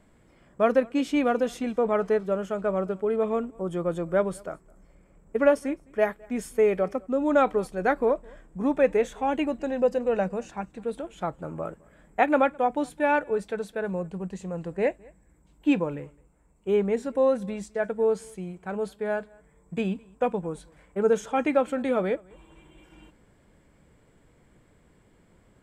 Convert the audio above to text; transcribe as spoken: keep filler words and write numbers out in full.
ভারতের কৃষি, ভারতের শিল্প, ভারতের জনসংখ্যা, ভারতের পরিবহন ও যোগাযোগ ব্যবস্থা। এরপর আসছি প্র্যাকটিস সেট অর্থাৎ নমুনা প্রশ্নে। দেখো গ্রুপ এতে সঠিক উত্তর নির্বাচন করে লেখো ষাটটি প্রশ্ন। সাত নম্বর, এক নম্বর, টপোস্ফিয়ার ও স্ট্র্যাটোস্ফিয়ারের মধ্যবর্তী সীমান্তকে কি বলে? এ মেসোপোজ, বি স্ট্র্যাটোপোজ, সি থার্মোস্ফিয়ার, ডি টপোপোজ। এর মধ্যে সঠিক অপশনটি হবে